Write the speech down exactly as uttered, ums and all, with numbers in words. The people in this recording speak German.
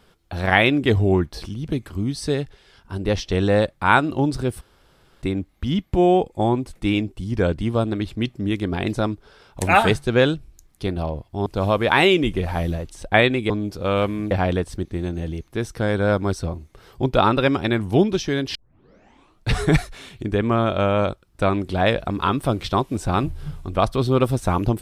reingeholt. Liebe Grüße an der Stelle an unsere den Pipo und den Dieter. Die waren nämlich mit mir gemeinsam auf dem ah. Festival. Genau. Und da habe ich einige Highlights, einige und ähm, Highlights mit denen erlebt. Das kann ich da mal sagen. Unter anderem einen wunderschönen Sch- in dem wir äh, dann gleich am Anfang gestanden sind. Und weißt du, was wir da versammelt haben?